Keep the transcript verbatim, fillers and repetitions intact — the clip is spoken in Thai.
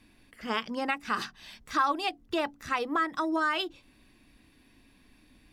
แคระเนี่ยนะคะเขาเนี่ยเก็บไขมันเอาไว้